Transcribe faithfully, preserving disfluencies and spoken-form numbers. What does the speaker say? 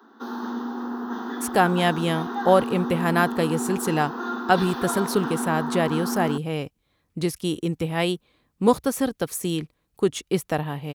کامیابیاں اور امتحانات کا یہ سلسلہ ابھی تسلسل کے ساتھ جاری و ساری ہے، جس کی انتہائی مختصر تفصیل کچھ اس طرح ہے۔